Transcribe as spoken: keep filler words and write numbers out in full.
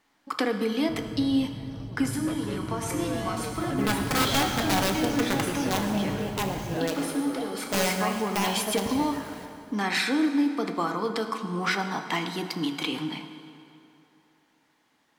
Билет и к изумлению последнего спрыгнул и посмотрел сквозь вагонное стекло на жирный подбородок мужа Натальи Дмитриевны.